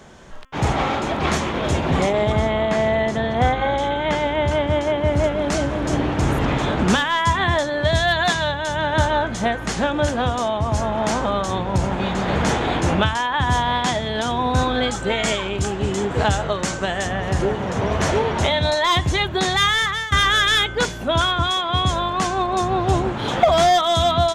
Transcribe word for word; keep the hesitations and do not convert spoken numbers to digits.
And my love has come along. My lonely days are over, and life is like a song.